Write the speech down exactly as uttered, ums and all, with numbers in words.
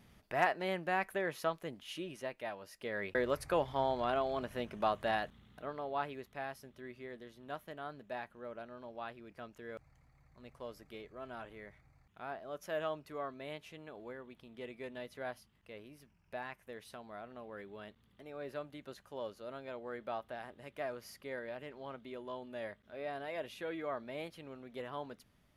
Batman back there or something? Jeez, that guy was scary. Alright, let's go home. I don't want to think about that. I don't know why he was passing through here. There's nothing on the back road. I don't know why he would come through. Let me close the gate. Run out of here. Alright, let's head home to our mansion where we can get a good night's rest. Okay, he's back there somewhere. I don't know where he went. Anyways, Home Depot's closed, so I don't gotta worry about that. That guy was scary. I didn't want to be alone there. Oh yeah, and I gotta show you our mansion when we get home. It's